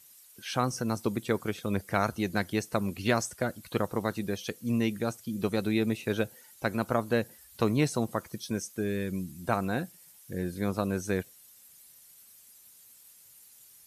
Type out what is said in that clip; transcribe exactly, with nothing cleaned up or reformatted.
szansę na zdobycie określonych kart, jednak jest tam gwiazdka, i która prowadzi do jeszcze innej gwiazdki i dowiadujemy się, że tak naprawdę to nie są faktyczne dane związane z